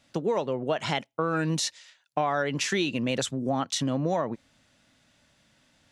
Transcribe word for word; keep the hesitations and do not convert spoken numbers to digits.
the world, or what had earned our intrigue and made us want to know more.